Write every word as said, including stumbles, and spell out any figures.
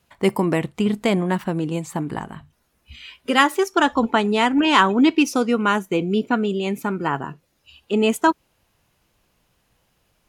de convertirte en una familia ensamblada. Gracias por acompañarme a un episodio más de Mi Familia Ensamblada. En esta